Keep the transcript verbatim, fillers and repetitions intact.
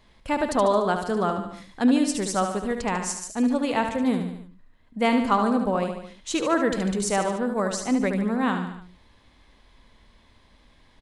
Capitola, left alone, amused herself with her tasks until the afternoon. Then, calling a boy, she ordered him to saddle her horse and bring him around.